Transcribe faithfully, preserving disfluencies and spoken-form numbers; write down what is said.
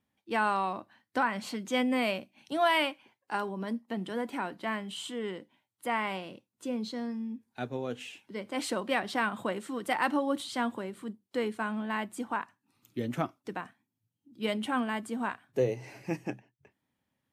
要短时间内，因为呃，我们本周的挑战是在健身 Apple Watch 不对，在手表上回复，在 Apple Watch 上回复对方垃圾话，原创对吧？原创垃圾话，对。